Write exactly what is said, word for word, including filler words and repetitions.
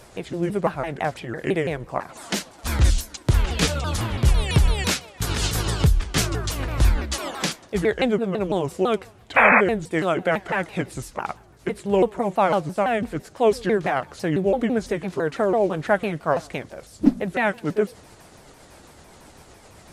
if you leave it behind after your eight a.m. class. If you're into the minimalist look, Tom Vans Daylight backpack hits the spot. Its low-profile design fits close to your back, so you won't be mistaken for a turtle when trekking across campus. In fact, with this